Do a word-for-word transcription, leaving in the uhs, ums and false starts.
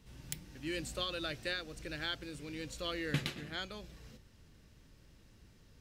If you install it like that, what's gonna happen is when you install your, your handle,